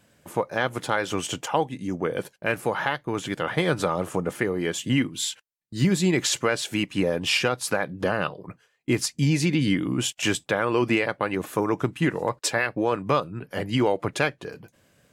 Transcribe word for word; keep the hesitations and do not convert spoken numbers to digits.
for advertisers to target you with and for hackers to get their hands on for nefarious use. Using ExpressVPN shuts that down. It's easy to use, just download the app on your phone or computer, tap one button, and you are protected.